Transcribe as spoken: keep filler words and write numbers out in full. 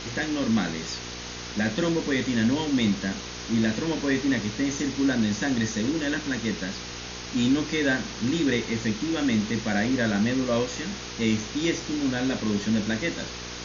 están normales, la trombopoietina no aumenta y la trombopoietina que esté circulando en sangre se une a las plaquetas y no queda libre efectivamente para ir a la médula ósea y estimular la producción de plaquetas.